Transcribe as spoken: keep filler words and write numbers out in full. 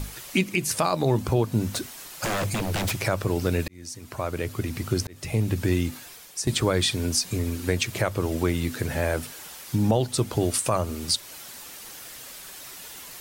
It, it's far more important uh, in venture capital than it is in private equity, because there tend to be situations in venture capital where you can have multiple funds